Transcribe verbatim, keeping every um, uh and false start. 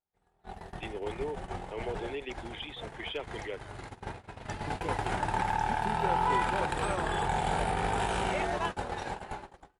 Lynn Renault, à un moment donné, les bougies sont plus chères que le gaz. Tout à fait. Tout à fait.